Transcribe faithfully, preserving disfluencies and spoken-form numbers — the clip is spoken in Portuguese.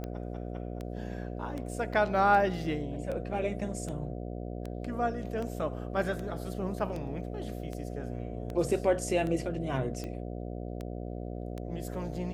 Ai, que sacanagem. Isso é o que vale a intenção. O que vale a intenção. Mas as, as suas perguntas estavam muito mais difíceis que as minhas. Você pode ser a Miss Congeniality. Miss Congeniality.